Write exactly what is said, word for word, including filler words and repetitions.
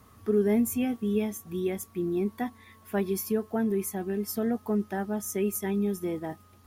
Prudencia Díaz Díaz Pimienta falleció cuando Isabel solo contaba seis años de edad.